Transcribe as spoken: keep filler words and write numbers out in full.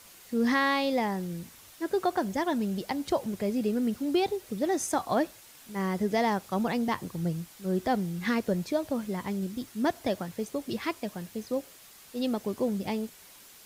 Thứ hai là nó cứ có cảm giác là mình bị ăn trộm một cái gì đấy mà mình không biết ấy, kiểu rất là sợ ấy. Mà thực ra là có một anh bạn của mình mới tầm hai tuần trước thôi là anh ấy bị mất tài khoản Facebook, bị hack tài khoản Facebook. Thế nhưng mà cuối cùng thì anh